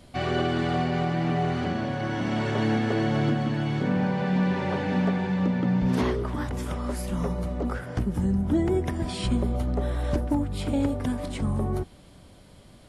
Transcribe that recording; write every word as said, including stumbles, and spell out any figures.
Tak łatwo z rąk wymyka się, ucieka wciąż.